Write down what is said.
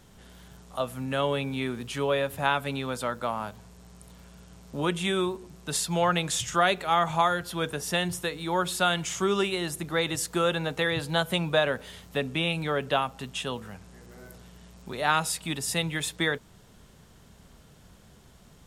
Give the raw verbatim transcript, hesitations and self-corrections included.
of knowing you, the joy of having you as our God. Would you this morning strike our hearts with a sense that your Son truly is the greatest good and that there is nothing better than being your adopted children. Amen. We ask you to send your Spirit